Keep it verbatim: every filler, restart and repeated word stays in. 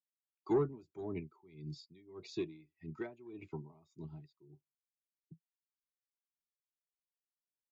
Gordon was born in Queens, New York City and graduated from Roslyn High School.